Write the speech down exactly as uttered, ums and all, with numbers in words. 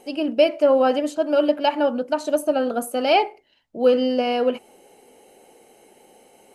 تيجي البيت، هو دي مش خدمه؟ يقول لك لا احنا ما بنطلعش بس الا للغسالات وال...